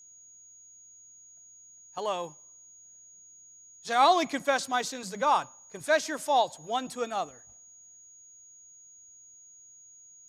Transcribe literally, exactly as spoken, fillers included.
Hello? You say, I only confess my sins to God. Confess your faults one to another.